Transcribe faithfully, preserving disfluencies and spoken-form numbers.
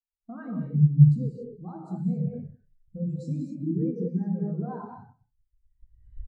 Fine, and too. Lots of hair. Don't you see? You raise it rather a row.